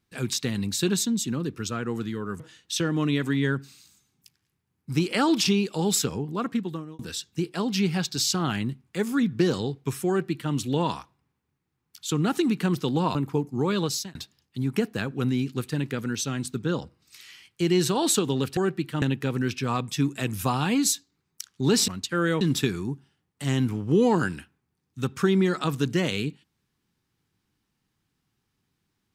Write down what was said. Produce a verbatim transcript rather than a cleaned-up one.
outstanding citizens. You know, they preside over the Order of Ceremony every year. The L G also, a lot of people don't know this, the L G has to sign every bill before it becomes law. So nothing becomes the law, unquote, royal assent. And you get that when the lieutenant governor signs the bill. It is also the lieutenant governor's job to advise, listen, Ontario to, and warn the premier of the day